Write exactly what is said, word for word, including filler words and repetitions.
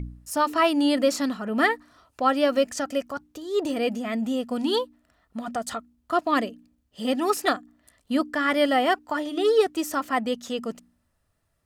सफाई निर्देशनहरूमा पर्यवेक्षकले कति धेरै ध्यान दिएको नि! म त छक्क परेँ। हेर्नुहोस् न, यो कार्यालय कहिल्यै यति सफा देखिएको